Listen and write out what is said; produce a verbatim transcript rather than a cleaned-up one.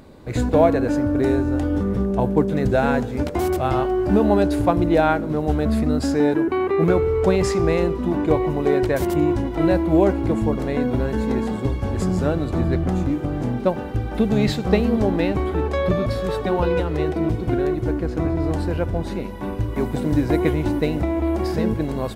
a história dessa empresa, a oportunidade, a, o meu momento familiar, o meu momento financeiro, o meu conhecimento que eu acumulei até aqui, o network que eu formei durante esses, esses anos de executivo. Então, tudo isso tem um momento, tudo isso tem um alinhamento muito grande para que essa decisão seja consciente. Eu costumo dizer que a gente tem sempre no nosso